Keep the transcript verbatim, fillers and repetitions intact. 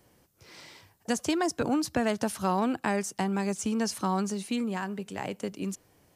Das Thema ist bei uns bei Welt der Frauen als ein Magazin, das Frauen seit vielen Jahren begleitet,